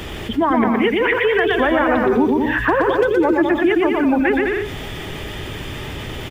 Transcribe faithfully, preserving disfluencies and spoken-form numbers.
اسمعوا من البداية حكينا شوية على الظروف، هاو باش نسمعوا كشفياتهم في المفاجأة.